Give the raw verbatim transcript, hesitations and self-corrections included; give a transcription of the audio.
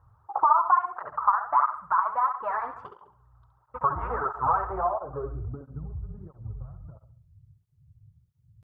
Qualifies for the Carfax buyback guarantee. For years, Riley Autogroup has been doing the deal with our customers.